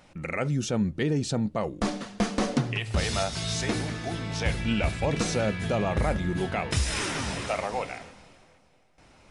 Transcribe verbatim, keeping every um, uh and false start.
Ràdio Sant Pere i Sant Pau. F M cent u punt zero. La força de la ràdio local. Tarragona.